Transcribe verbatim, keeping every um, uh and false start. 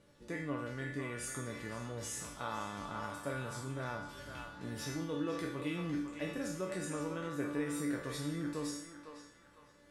Tengo realmente es con el que vamos a, a estar en la segunda, en el segundo bloque, porque hay, un, hay tres bloques más o menos de trece, catorce minutos.